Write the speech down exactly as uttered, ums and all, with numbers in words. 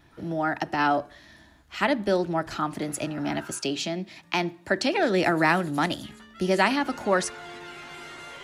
more about how to build more confidence in your manifestation, and particularly around money, because I have a course